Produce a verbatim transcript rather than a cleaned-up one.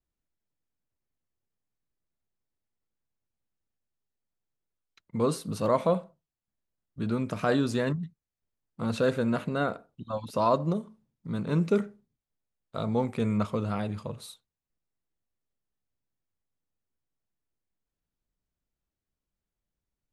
بص، بصراحة بدون تحيز يعني انا شايف ان احنا لو صعدنا من انتر آه، ممكن ناخدها عادي خالص.